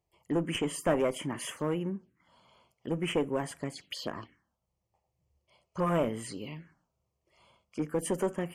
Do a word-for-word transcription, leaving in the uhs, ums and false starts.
Lubi się stawiać na swoim, lubi się głaskać psa. Poezję. Tylko co to takiego?